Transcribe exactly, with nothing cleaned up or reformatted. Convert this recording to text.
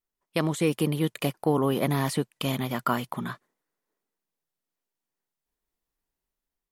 ja musiikin jytke kuului enää sykkeenä ja kaikuna.